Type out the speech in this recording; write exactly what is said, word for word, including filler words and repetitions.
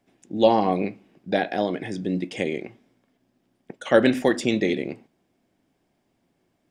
long that element has been decaying. Carbon fourteen dating.